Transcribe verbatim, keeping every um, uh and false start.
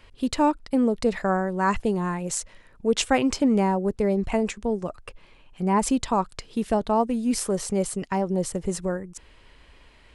He talked and looked at her laughing eyes, which frightened him now with their impenetrable look, and as he talked he felt all the uselessness and idleness of his words.